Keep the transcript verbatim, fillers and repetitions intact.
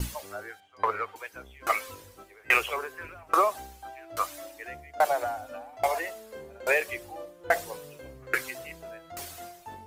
sobre documentación de los sobres cerrados, quieren que la, la abre para ver que cumpla con sus requisitos.